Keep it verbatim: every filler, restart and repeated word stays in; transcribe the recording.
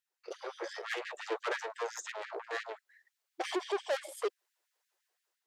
No, pues imagínate, yo para ese entonces tenía un año. Sí.